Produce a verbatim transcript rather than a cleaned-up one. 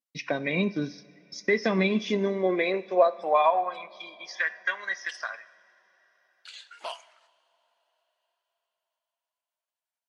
medicamentos, especialmente num momento atual em que isso é tão necessário? Bom,